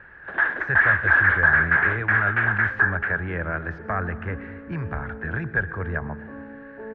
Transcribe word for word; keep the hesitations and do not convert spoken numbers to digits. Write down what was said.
settantacinque anni e una lunghissima carriera alle spalle che in parte ripercorriamo